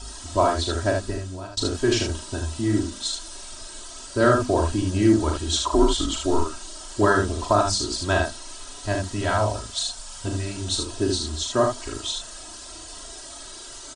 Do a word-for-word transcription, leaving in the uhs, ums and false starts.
Visor had been less efficient than Hugh's. Therefore he knew what his courses were, where the classes met, and the hours, the names of his instructors.